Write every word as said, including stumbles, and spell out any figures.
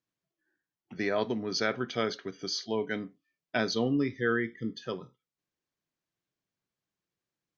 The album was advertised with the slogan "As Only Harry Can Tell It".